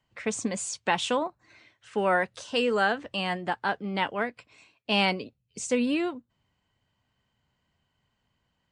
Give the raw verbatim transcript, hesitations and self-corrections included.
Christmas special for K-Love and the Up Network. And so you